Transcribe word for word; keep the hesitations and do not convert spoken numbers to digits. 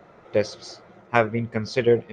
tests have been considered